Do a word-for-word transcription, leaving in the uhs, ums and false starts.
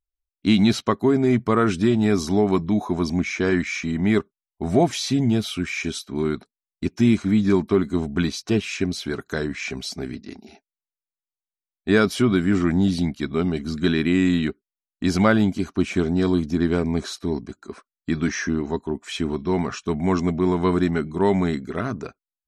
и неспокойные порождения злого духа, возмущающие мир, вовсе не существуют, и ты их видел только в блестящем, сверкающем сновидении. Я отсюда вижу низенький домик с галереей из маленьких почернелых деревянных столбиков, идущую вокруг всего дома, чтобы можно было во время грома и града